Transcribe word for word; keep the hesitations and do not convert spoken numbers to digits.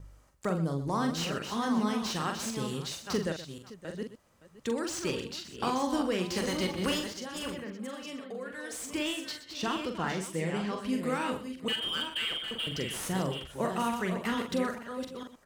From the launch your online shop stage to the door stage, all the way to the did we just hit a million orders stage, Shopify's there to help you grow. To sell or offering outdoor